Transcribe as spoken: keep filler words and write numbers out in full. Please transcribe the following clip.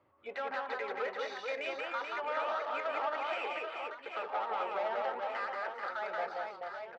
You don't have to be rich, skinny, popular, even on a cake. It's a random, high